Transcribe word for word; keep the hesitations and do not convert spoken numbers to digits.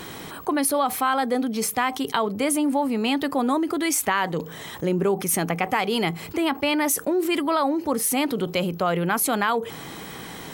Começou a fala dando destaque ao desenvolvimento econômico do estado. Lembrou que Santa Catarina tem apenas um vírgula um por cento do território nacional